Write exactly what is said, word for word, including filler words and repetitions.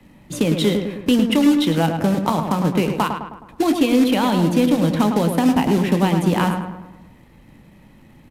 限制，并终止了跟澳方的对话。目前，全澳已接种了超过三百六十万剂阿